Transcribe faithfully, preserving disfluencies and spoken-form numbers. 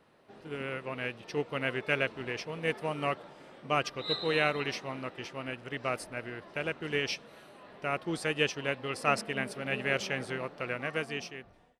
Van egy Csóka nevű település, onnét vannak, Bácska-Topoljáról is vannak, és van egy Vribác nevű település. Tehát húsz egyesületből százkilencvenegy versenyző adta le a nevezését.